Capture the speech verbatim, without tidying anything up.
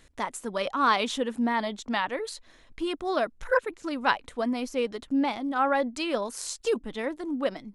That's the way I should have managed matters. People are perfectly right when they say that men are a deal stupider than women.